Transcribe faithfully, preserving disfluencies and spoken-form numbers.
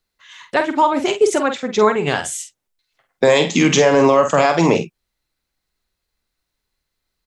Doctor Palmer, thank you so much for joining us. Thank you, Jen and Laura, for having me.